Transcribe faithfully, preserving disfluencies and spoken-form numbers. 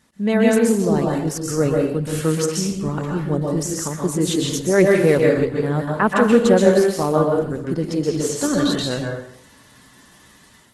Mary's delight was great when first he brought me one of his compositions very carefully written out, after which others followed with rapidity that astonished her.